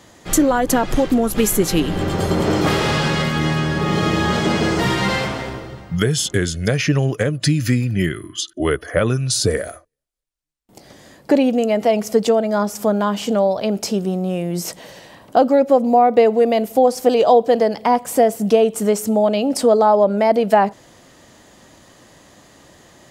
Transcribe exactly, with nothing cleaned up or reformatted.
to light up Port Moresby City. This is National M T V News with Helen Seah. Good evening and thanks for joining us for National M T V News. A group of Morebay women forcefully opened an access gate this morning to allow a medevac